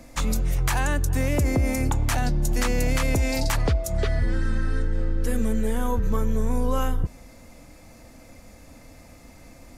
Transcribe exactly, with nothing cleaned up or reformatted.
a ti, a ti. Ти мене обманула.